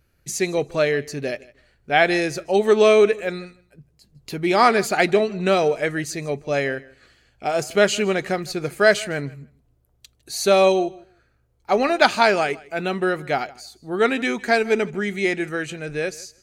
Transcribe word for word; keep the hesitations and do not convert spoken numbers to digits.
single player today. That is overload, and to be honest, I don't know every single player, uh, especially when it comes to the freshmen. So I wanted to highlight a number of guys. We're going to do kind of an abbreviated version of this.